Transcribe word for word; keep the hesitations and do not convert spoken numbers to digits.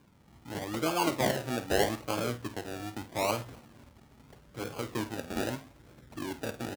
Now you don't want to golf in the bottom corner because of the car. It has to go to the bottom. So you'll definitely